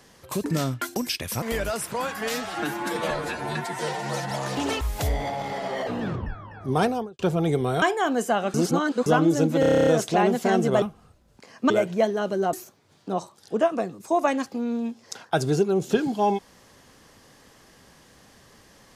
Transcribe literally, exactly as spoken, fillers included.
Kuttner und Stefan. Ja, das freut mich. Mein Name ist Stefan Niggemeier. Mein Name ist Sarah Kuttner. Zusammen sind wir das kleine Fernsehball. Noch, oder? Frohe Weihnachten. Also wir sind im Filmraum.